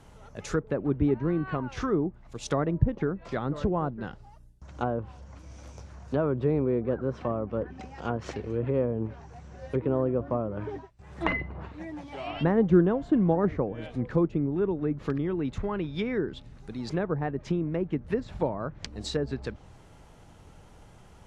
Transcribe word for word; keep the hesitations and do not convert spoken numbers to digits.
A trip that would be a dream come true for starting pitcher John Sawadna. I've never dreamed we would get this far, but I see we're here and we can only go farther. Manager Nelson Marshall has been coaching Little League for nearly twenty years, but he's never had a team make it this far and says it's a